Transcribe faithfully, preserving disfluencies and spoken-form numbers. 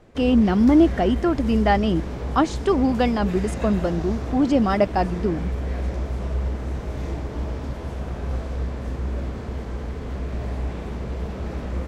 ನಮ್ಮನೆ ಕೈತೋಟದಿಂದಾನೇ ಅಷ್ಟು ಹೂಗಳನ್ನ ಬಿಡಿಸ್ಕೊಂಡ್ ಬಂದು ಪೂಜೆ ಮಾಡಕ್ಕಾಗಿದ್ದು